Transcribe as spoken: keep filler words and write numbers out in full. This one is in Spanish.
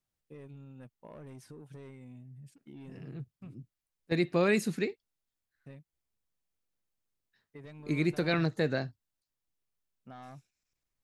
El es pobre y sufre y... ¿Eres pobre y sufrí? Sí. Y, tengo ¿Y querés tocar unas tetas? No.